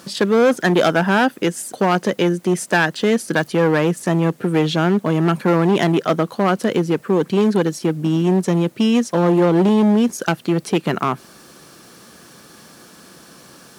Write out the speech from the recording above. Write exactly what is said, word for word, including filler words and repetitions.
vegetables, and the other half is quarter is the starches, so that's your rice and your provision or your macaroni, and the other quarter is your proteins, whether it's your beans and your peas or your lean meats after you're taken off.